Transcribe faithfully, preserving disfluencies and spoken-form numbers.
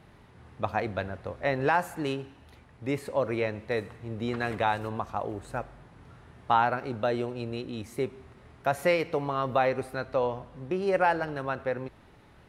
baka iba na to. And lastly, disoriented. Hindi na gano'ng makausap. Parang iba yung iniisip. Kasi itong mga virus na to, bihira lang naman, pero